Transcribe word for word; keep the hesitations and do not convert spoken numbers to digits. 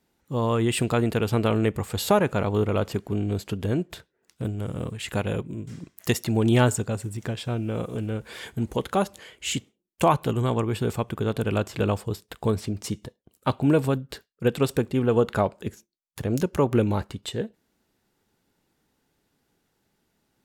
E și un caz interesant al unei profesoare care a avut relație cu un student în, și care testimoniază, ca să zic așa, în, în, în podcast și toată lumea vorbește de faptul că toate relațiile au fost consimțite. Acum le văd, retrospectiv le văd ca extrem de problematice.